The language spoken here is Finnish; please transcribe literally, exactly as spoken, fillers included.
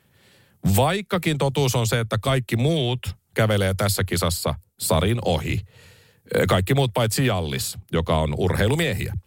Vaikkakin totuus on se, että kaikki muut kävelee tässä kisassa Sarin ohi. Kaikki muut paitsi Jallis, joka on urheilumiehiä.